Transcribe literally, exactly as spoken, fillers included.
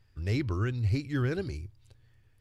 neighbor and hate your enemy.